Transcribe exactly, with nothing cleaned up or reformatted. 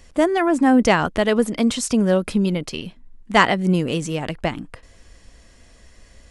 then there was no doubt that it was an interesting little community, that of the New Asiatic Bank.